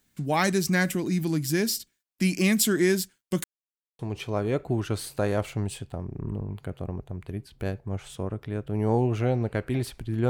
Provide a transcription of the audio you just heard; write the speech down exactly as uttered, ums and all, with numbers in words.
Why does natural evil exist? The answer is because... Человеку, уже состоявшемуся там, ну, которому там тридцать пять, может сорок лет, у него уже накопились определенные